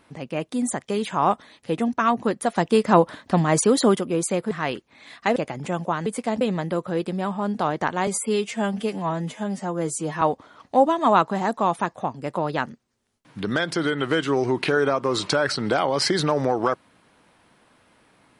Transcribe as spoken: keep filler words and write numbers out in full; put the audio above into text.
題嘅堅實基礎，其中包括執法機構同埋少數族裔社區係喺嘅緊張關係之間。被問到佢點樣看待達拉斯槍擊案槍手嘅時候，奧巴馬話佢係一個發狂嘅個人。Demented individual who carried out those attacks in Dallas, he's no more rep-